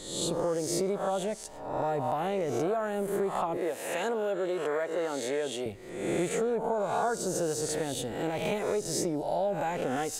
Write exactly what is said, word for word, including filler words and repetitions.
supporting C D Projekt by buying a D R M-free copy of Phantom Liberty directly on G O G. We truly poured our hearts into this expansion, and I can't wait to see you all back in Night